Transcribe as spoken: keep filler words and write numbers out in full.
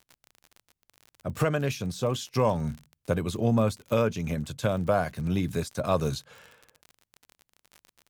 A premonition so strong that it was almost urging him to turn back and leave this to others.